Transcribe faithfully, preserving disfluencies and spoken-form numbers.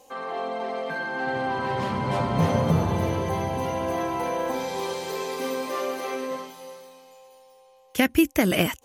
Kapitel ett.